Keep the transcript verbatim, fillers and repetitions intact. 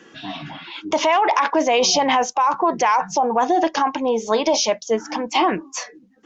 The failed acquisition has sparked doubts on whether the company's leadership is contempt.